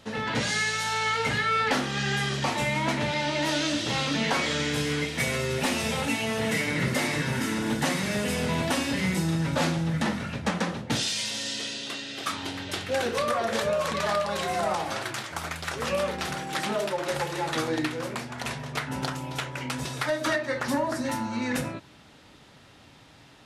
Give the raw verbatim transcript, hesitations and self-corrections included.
I think I close it here.